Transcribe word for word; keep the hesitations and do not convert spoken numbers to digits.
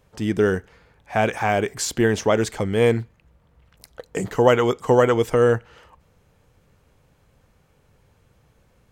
either had had experienced writers come in and co-write it with, co-write it with her,